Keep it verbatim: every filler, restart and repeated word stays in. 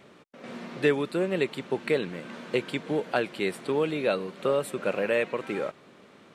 Debutó en el equipo Kelme, equipo al que estuvo ligado toda su carrera deportiva.